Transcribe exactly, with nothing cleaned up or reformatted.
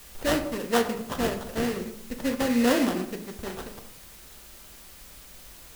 Firstly, it wasn't closed early because then no money could replace it.